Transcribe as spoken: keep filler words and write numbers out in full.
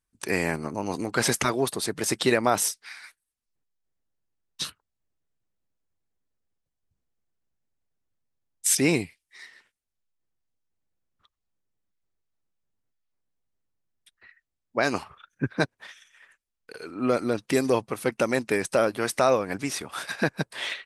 Eh, no, no, no- nunca se está a gusto, siempre se quiere más. Sí, bueno, lo, lo entiendo perfectamente. Está, yo he estado en el vicio.